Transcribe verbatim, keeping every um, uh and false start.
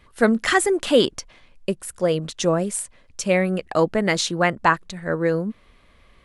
"From Cousin Kate!" exclaimed Joyce, tearing it open as she went back to her room.